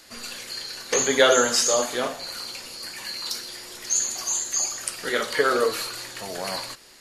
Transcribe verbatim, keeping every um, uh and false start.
put them together and stuff. Yeah. We got a pair of. Oh wow.